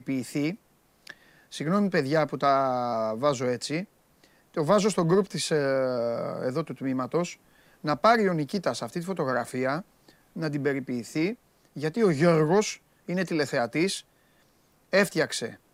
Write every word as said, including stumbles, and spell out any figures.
ποιηθεί. Συγγνώμη παιδιά που τα βάζω έτσι. Το βάζω στο γκρουπ της εδώ του τμήματος. Να πάρει ο Νικήτας αυτή τη φωτογραφία, να την περιποιηθεί, γιατί ο Γιώργος είναι τηλεθεατής, έφτιαξε